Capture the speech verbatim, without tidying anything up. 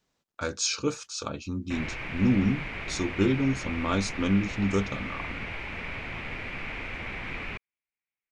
Als Schriftzeichen dient "nun" zur Bildung von meist männlichen Wörternamen.